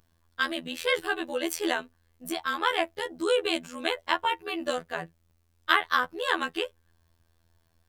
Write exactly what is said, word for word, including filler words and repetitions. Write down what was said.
আমি বিশেষভাবে বলেছিলাম যে আমার একটা দুই বেডরুমের অ্যাপার্টমেন্ট দরকার, আর আপনি আমাকে